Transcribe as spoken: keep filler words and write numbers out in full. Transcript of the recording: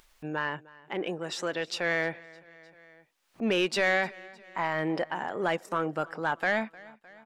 I'm uh, an English literature major and a lifelong book lover.